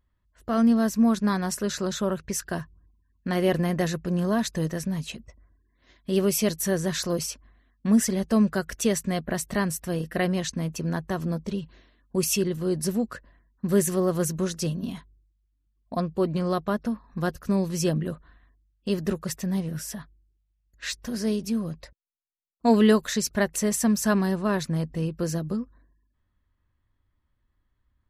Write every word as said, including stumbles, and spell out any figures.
Вполне возможно, она слышала шорох песка. Наверное, даже поняла, что это значит. Его сердце зашлось. Мысль о том, как тесное пространство и кромешная темнота внутри усиливают звук, вызвала возбуждение. Он поднял лопату, воткнул в землю и вдруг остановился. Что за идиот? Увлёкшись процессом, самое важное-то и позабыл?